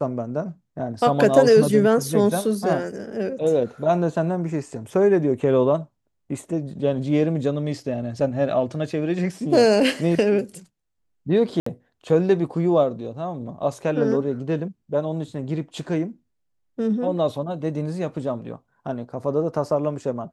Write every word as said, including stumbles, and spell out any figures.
istiyorsan benden. Yani saman Hakikaten altına özgüven dönüştüreceksen. sonsuz Ha, yani. Evet. evet, ben de senden bir şey istiyorum. Söyle diyor Keloğlan. İste yani ciğerimi canımı iste yani. Sen her altına çevireceksin ya. Ha, Ne evet. istiyorsun? Diyor ki çölde bir kuyu var diyor, tamam mı? Askerlerle Hı oraya gidelim. Ben onun içine girip çıkayım. hı. Hı. Ondan sonra dediğinizi yapacağım diyor. Hani kafada da tasarlamış hemen.